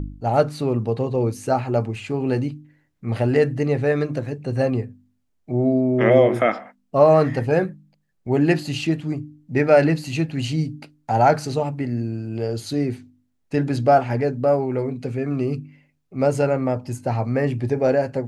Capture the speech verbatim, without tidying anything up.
العدس والبطاطا والسحلب والشغلة دي مخليه الدنيا، فاهم انت، في حتة تانية. اه، و فاهم. اه انت فاهم. واللبس الشتوي بيبقى لبس شتوي شيك، على عكس صاحبي ال- الصيف. تلبس بقى الحاجات بقى، ولو انت فاهمني ايه، مثلا ما بتستحماش بتبقى ريحتك